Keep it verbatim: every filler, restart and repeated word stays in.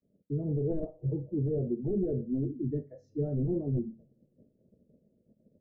L'endroit est recouvert de gommiadiers et d'acacias non en montagne.